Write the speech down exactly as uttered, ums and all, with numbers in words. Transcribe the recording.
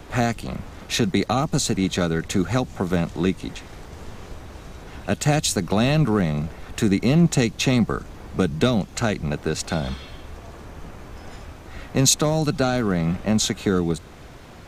packing should be opposite each other to help prevent leakage. Attach the gland ring to the intake chamber, but don't tighten at this time. Install the die ring and secure with